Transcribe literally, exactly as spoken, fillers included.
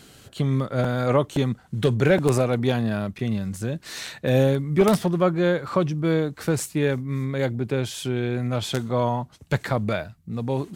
takim rokiem dobrego zarabiania pieniędzy. Biorąc pod uwagę choćby kwestię jakby też naszego P K B, no bo